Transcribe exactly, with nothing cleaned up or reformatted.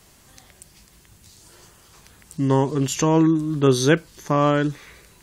Now install the zip file